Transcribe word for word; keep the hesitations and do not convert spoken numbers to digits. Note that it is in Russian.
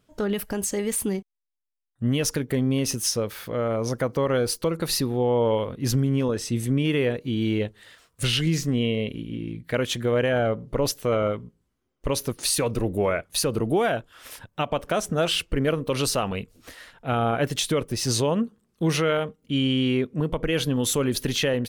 то ли в конце весны. Несколько месяцев, за которые столько всего изменилось и в мире, и в жизни, и, короче говоря, просто, просто все другое, все другое, а подкаст наш примерно тот же самый. Это четвертый сезон уже, и мы по-прежнему с Олей встречаемся